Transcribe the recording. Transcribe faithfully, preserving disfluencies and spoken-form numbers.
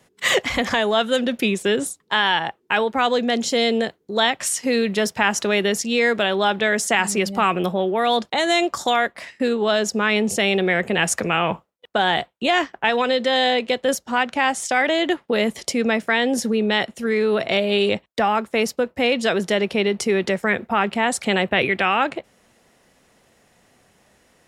and I love them to pieces. Uh, I will probably mention Lex, who just passed away this year, but I loved her. Sassiest oh, yeah. Pom in the whole world. And then Clark, who was my insane American Eskimo. But yeah, I wanted to get this podcast started with two of my friends. We met through a dog Facebook page that was dedicated to a different podcast, Can I Pet Your Dog?